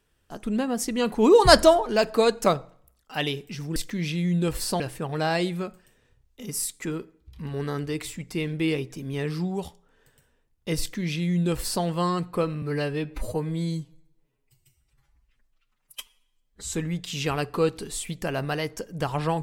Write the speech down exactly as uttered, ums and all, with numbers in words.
Ah, tout de même assez bien couru. On attend la cote. Allez, je vous laisse que j'ai eu neuf cents. Je l'ai fait en live. Est-ce que mon index U T M B a été mis à jour? Est-ce que j'ai eu neuf cent vingt comme me l'avait promis celui qui gère la cote suite à la mallette d'argent